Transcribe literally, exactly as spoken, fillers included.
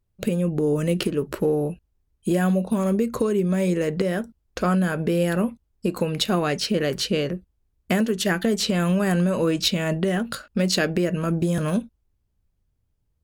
piny obone ki lupo. Yamo kono bino kodi mail adek, ton abiro i kom cawa acel acel. Ento chake i ceng ang'wen me o i ceng adek me cabit mabino,